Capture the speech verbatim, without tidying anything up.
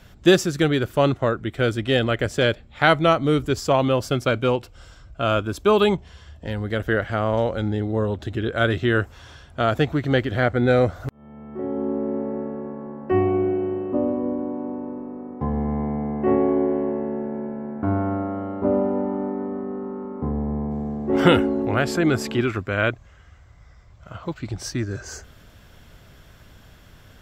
This is going to be the fun part because, again, like I said, have not moved this sawmill since I built uh, this building, and we got to figure out how in the world to get it out of here. Uh, I think we can make it happen though. When I say mosquitoes are bad, I hope you can see this.